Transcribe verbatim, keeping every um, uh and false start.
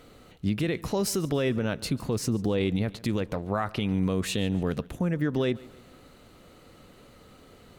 You get it close to the blade, but not too close to the blade, and you have to do like the rocking motion where the point of your blade